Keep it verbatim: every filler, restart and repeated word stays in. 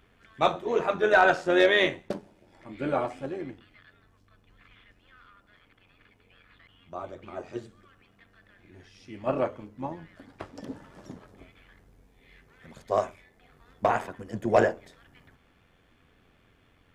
ما بتقول الحمد لله على السلامة؟ الحمد لله على السلامة. بعدك مع الحزب؟ شي مرة كنت معه. يا مختار بعرفك من انت ولد.